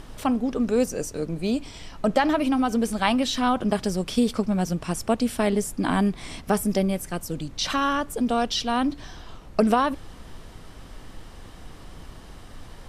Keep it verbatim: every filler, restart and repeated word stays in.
von Gut und Böse ist irgendwie. Und dann habe ich noch mal so ein bisschen reingeschaut und dachte so, okay, ich gucke mir mal so ein paar Spotify-Listen an. Was sind denn jetzt gerade so die Charts in Deutschland? Und war